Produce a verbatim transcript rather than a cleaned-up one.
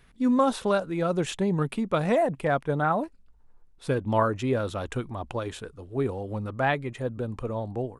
"You must let the other steamer keep ahead, Captain Alick," said Margie as I took my place at the wheel when the baggage had been put on board.